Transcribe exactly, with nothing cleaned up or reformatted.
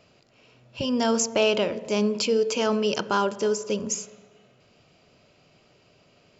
He knows better than to tell me about those things.